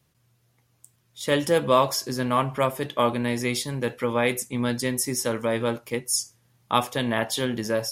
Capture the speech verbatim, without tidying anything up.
Shelterbox is a non-profit organization that provides emergency survival kits after natural disasters.